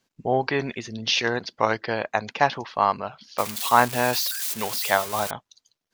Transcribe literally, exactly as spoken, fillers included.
Morgan is an insurance broker and cattle farmer from Pinehurst, North Carolina.